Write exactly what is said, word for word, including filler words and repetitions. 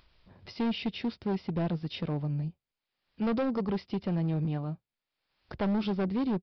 все еще чувствуя себя разочарованной. Но долго грустить она не умела. К тому же за дверью